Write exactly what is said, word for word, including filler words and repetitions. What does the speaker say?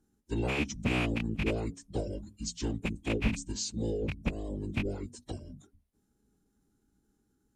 The large brown and white dog is jumping towards the small brown and white dog.